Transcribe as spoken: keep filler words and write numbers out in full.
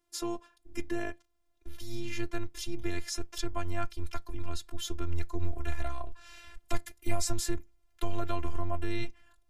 co, kde ví, že ten příběh se třeba nějakým takovýmhle způsobem někomu odehrál. Tak já jsem si tohle dal dohromady